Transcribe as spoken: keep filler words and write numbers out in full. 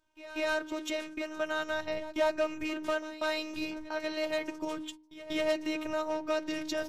KKR को champion बनाना है, क्या गंभीर बन पाएंगी अगले हेड कोच, यह देखना होगा दिलचस्प।